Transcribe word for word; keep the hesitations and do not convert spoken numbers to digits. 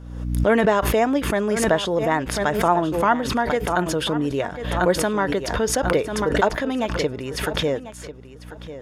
Learn about family-friendly special events by following farmers markets on social media, where some markets post updates with upcoming activities for kids.